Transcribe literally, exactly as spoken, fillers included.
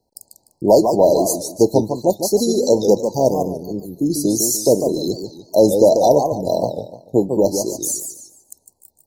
Likewise, the complexity of the pattern increases steadily as the alapana progresses.